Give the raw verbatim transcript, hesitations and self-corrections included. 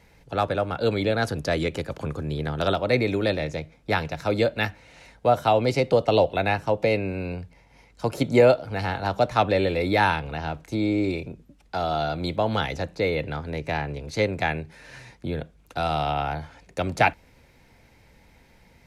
พอเล่าไปเล่ามาเออมีเรื่องน่าสนใจเยอะเกี่ยวกับคนคนนี้เนาะแล้วก็เราก็ได้เรียนรู้หลายๆอย่างจากเขาเยอะนะว่าเขาไม่ใช่ตัวตลกแล้วนะเขาเป็นเขาคิดเยอะนะฮะแล้วก็ทำหลายๆอย่างนะครับที่เอ่อมีเป้าหมายชัดเจนเนาะในการอย่างเช่นการอยู่เอ่อกำจัด